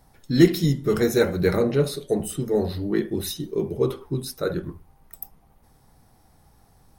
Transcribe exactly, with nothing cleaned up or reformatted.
L'équipe réserve des Rangers ont souvent joué aussi au Broadwood Stadium.